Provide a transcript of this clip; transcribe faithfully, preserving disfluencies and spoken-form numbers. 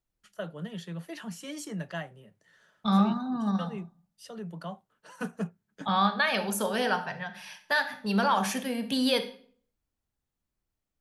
在国内是一个非常先进的概念，所以效哦。率效率不高。哦，那也无所谓了，反正那你们老师对于毕业